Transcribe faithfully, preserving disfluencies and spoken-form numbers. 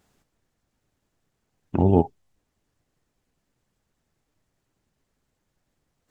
Ô, louco.